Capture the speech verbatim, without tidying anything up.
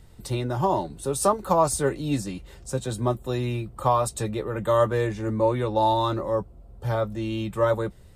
maintain the home. So some costs are easy, such as monthly cost to get rid of garbage or mow your lawn or have the driveway